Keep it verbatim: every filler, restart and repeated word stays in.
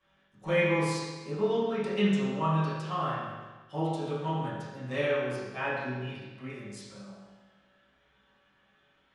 Quabos, able only to enter one at a time, halted a moment, and there was a badly needed breathing spell.